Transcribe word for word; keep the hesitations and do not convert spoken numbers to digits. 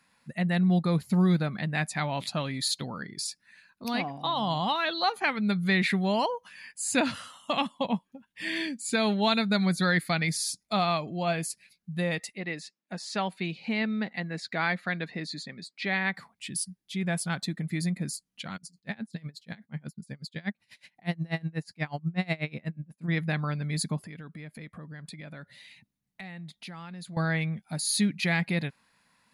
and then we'll go through them, and that's how I'll tell you stories. I'm like, oh, I love having the visual. So, so one of them was very funny, uh, was that it is a selfie, him and this guy friend of his whose name is Jack, which is, gee, that's not too confusing because John's dad's name is Jack. My husband's name is Jack. And then this gal, May, and the three of them are in the musical theater B F A program together. And John is wearing a suit jacket and